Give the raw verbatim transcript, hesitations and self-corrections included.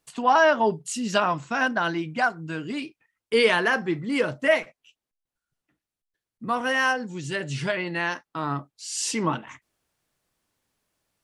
histoire aux petits-enfants dans les garderies et à la bibliothèque. Montréal, vous êtes gênant en Simonac.